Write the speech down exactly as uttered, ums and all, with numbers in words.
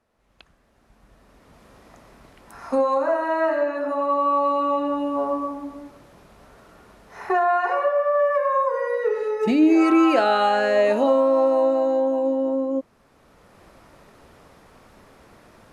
Dee-dee-I-ho.